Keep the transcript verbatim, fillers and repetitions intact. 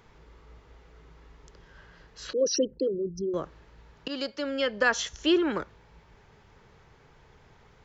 Слушай ты, мудила, или ты мне дашь фильмы,